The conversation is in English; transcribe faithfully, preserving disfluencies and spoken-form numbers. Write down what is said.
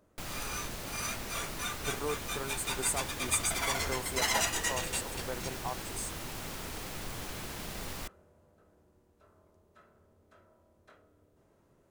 The road turns to the southeast to then go via the crosses of the vertical arches.